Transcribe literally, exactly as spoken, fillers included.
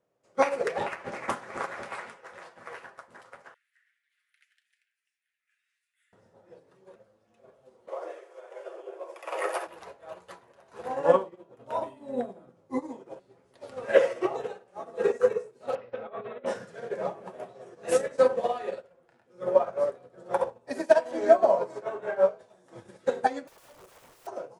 Is it actually yours?